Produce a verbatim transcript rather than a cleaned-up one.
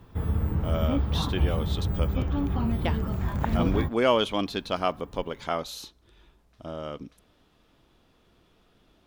uh, studio is just perfect. Yeah. And we, we always wanted to have a public house um,